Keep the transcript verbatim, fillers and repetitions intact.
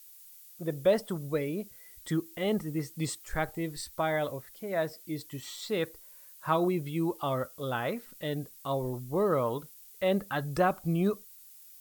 The best way to end this destructive spiral of chaos is to shift how we view our life and our world and adapt new